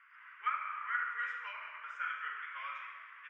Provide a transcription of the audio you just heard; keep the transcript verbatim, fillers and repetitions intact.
Well, we're the first floor of the Center for Urban Ecology.